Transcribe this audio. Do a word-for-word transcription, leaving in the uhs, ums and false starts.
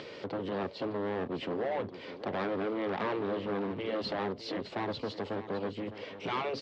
توجيهات سموها بجهود. طبعا الأمن العام للجنوبية سعادة السيد فارس مصطفى الكورجي